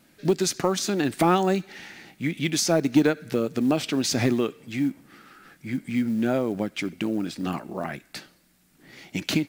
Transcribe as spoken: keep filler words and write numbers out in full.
with this person, and finally you, you decide to get up the, the muster and say, hey, look, you, you, you know what you're doing is not right. And can't